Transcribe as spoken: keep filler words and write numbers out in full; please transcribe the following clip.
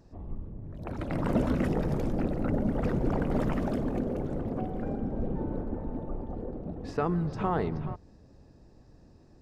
Some time